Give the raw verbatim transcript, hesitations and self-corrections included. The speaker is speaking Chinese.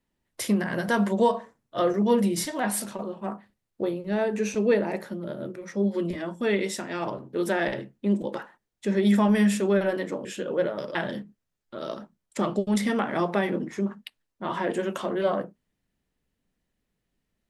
挺难的。但不过，呃，如果理性来思考的话，我应该就是未来可能，比如说五年会想要留在英国吧。就是一方面是为了那种，就是为了办呃转工签嘛，然后办永居嘛，然后还有就是考虑到